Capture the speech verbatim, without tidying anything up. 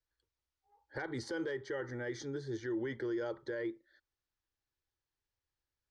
Happy Sunday, Charger Nation. This is your weekly update.